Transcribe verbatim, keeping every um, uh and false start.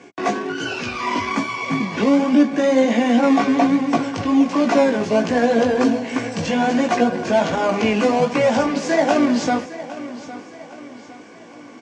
ढूंढते हैं हम तुमको दर बदर, जाने कब कहाँ मिलोगे हमसे हम सब।